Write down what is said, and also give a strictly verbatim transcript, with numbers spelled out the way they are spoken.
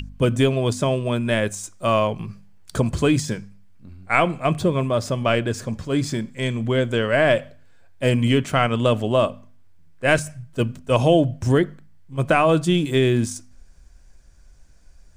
but dealing with someone that's um, complacent. Mm-hmm. I'm I'm talking about somebody that's complacent in where they're at, and you're trying to level up. That's the the whole brick mythology is